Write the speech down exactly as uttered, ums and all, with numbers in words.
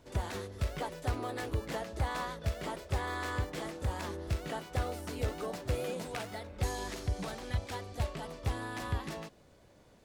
Kata mwanangu kata, kata, kata, kata usiogope.